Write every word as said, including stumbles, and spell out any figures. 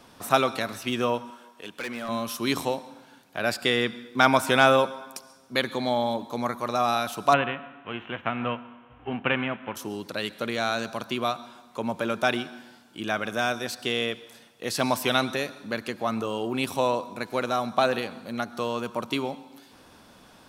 Gonzalo, que ha recibido el premio su hijo. La verdad es que me ha emocionado ver cómo, cómo recordaba a su padre. Hoy le está dando un premio por su trayectoria deportiva como pelotari y la verdad es que es emocionante ver que cuando un hijo recuerda a un padre en un acto deportivo,